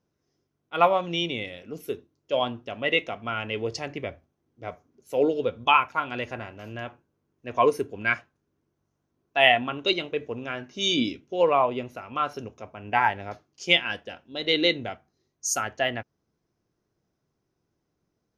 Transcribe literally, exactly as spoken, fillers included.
อัลบั้มนี้เนี่ยรู้สึกจอห์นจะไม่ได้กลับมาในเวอร์ชั่นที่แบบแบบโซโล่แบบบ้าคลั่งอะไรขนาดนั้นนะครับในความรู้สึกผมนะแต่มันก็ยังเป็นผลงานที่พวกเรายังสามารถสนุกกับมันได้นะครับแค่อาจจะไม่ได้เล่นแบบสะใจหนัก